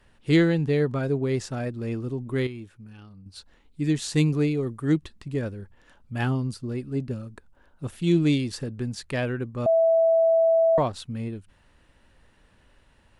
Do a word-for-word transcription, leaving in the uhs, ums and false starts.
Here and there by the wayside lay little grave mounds, either singly or grouped together, mounds lately dug. A few leaves had been scattered above a cross made of